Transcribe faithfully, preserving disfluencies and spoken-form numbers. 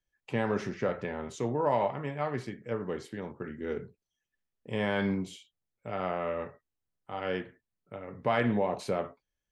cameras were shut down. So we're all, I mean, obviously everybody's feeling pretty good. And uh, I, uh, Biden walks up